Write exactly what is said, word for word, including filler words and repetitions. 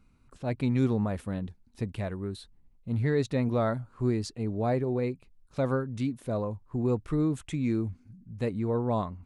"Like a noodle, my friend," said Caderousse. "And here is Danglars, who is a wide-awake, clever, deep fellow, who will prove to you that you are wrong.